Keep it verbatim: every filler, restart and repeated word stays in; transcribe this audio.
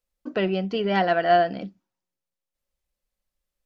Súper bien tu idea, la verdad, Daniel.